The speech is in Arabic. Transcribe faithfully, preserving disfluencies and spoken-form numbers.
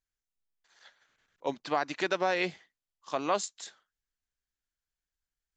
قمت بعد كده بقى ايه، خلصت